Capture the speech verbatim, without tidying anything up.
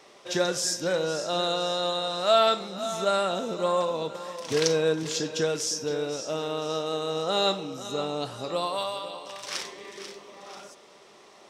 شکسته ام زهرا، دل شکسته ام زهرا.